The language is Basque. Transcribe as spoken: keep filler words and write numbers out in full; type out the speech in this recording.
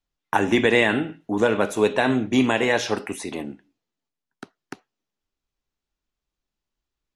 Aldi berean, udal batzuetan bi marea sortu ziren.